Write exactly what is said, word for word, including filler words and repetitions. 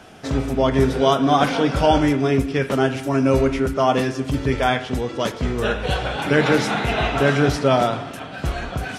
School football games a lot, and they'll actually call me Lane Kiffin. I just want to know what your thought is, if you think I actually look like you, or they're just, they're just, uh,